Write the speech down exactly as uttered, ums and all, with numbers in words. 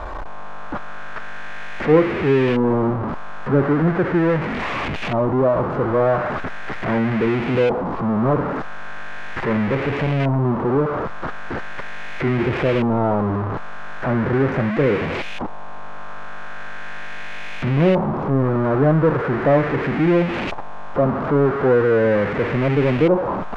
Terus eh, gratuitamente pide habría observado a un vehículo menor con dos personas en el interior que ingresaron al, al río San Pedro. No eh, hablando resultados positivos tanto por eh, personal de bomberos